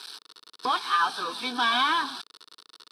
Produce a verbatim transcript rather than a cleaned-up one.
Bot ảo tưởng đi mà.